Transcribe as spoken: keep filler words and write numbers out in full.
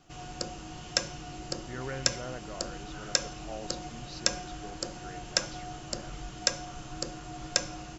Birendranagar is one of Nepal's few cities built under a master plan.